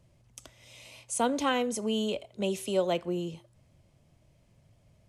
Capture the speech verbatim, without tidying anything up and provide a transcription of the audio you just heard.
Sometimes we may feel like we